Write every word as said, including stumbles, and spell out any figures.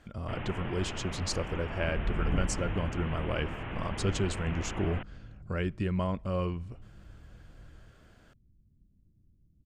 uh, different relationships and stuff that I've had, different events that I've gone through in my life, um, such as Ranger School, right? The amount of